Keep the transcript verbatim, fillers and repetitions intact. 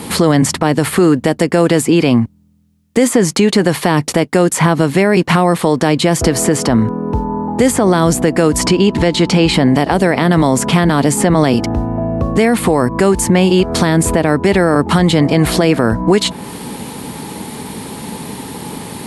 influenced by the food that the goat is eating. This is due to the fact that goats have a very powerful digestive system. This allows the goats to eat vegetation that other animals cannot assimilate. Therefore, goats may eat plants that are bitter or pungent in flavor, which